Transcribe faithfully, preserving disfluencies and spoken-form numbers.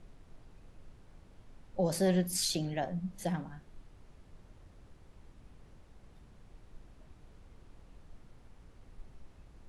我是新人，这样吗？